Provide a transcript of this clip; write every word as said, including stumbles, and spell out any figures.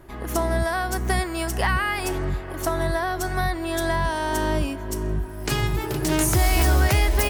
Fall in love with the new guy, and fall in love with my new life. Say it with me.